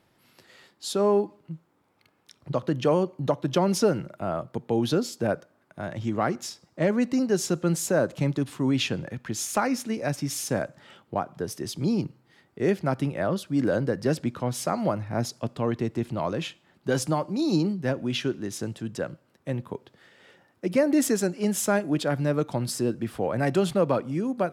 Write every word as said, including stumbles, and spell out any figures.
So Doctor Jo- Doctor Johnson uh, proposes that, uh, he writes, everything the serpent said came to fruition precisely as he said. What does this mean? If nothing else, we learn that just because someone has authoritative knowledge does not mean that we should listen to them. End quote. Again, this is an insight which I've never considered before. And I don't know about you, but